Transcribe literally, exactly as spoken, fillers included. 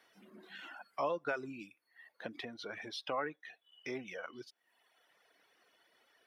Al-Ghali contains a historic area with